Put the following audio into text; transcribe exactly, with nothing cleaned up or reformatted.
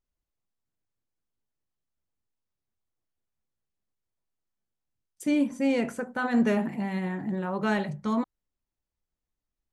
Sí, sí, exactamente. Eh, en la boca del estómago.